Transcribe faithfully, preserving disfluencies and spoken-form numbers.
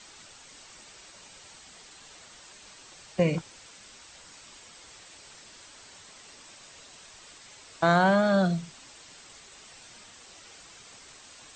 네. 아.